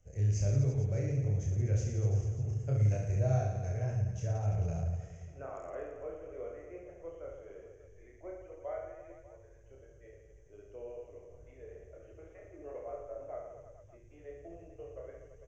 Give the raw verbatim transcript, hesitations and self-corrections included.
el saludo con Biden como si hubiera sido una bilateral, una gran charla. No, no, es, por eso digo, estas cosas, eh, el encuentro vale por el hecho de que de todos los líderes, al presidente uno lo va saludando, si tiene puntos a veces